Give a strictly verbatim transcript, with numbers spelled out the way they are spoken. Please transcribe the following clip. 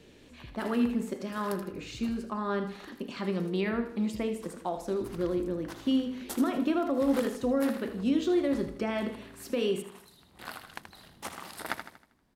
That way you can sit down and put your shoes on. I think having a mirror in your space is also really, really key. You might give up a little bit of storage, but usually there's a dead space